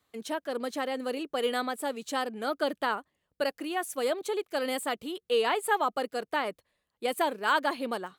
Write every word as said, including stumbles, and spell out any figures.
त्यांच्या कर्मचाऱ्यांवरील परिणामाचा विचार न करता प्रक्रिया स्वयंचलित करण्यासाठी ए.आय.चा वापर करतायत याचा राग आहे मला.